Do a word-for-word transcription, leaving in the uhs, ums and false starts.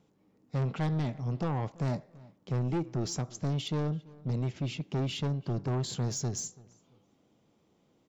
And climate on top of that can lead to substantial magnification to those stresses.